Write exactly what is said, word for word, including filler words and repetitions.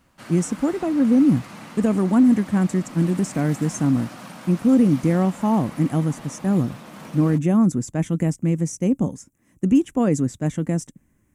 is supported by Ravinia, with over one hundred concerts under the stars this summer, including Daryl Hall and Elvis Costello, Norah Jones with special guest Mavis Staples, the Beach Boys with special guest